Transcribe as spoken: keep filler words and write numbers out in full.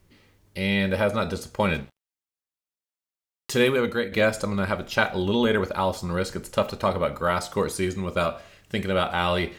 and it has not disappointed. Today we have a great guest. I'm going to have a chat a little later with Allison Risk. It's tough to talk about grass court season without thinking about Allie.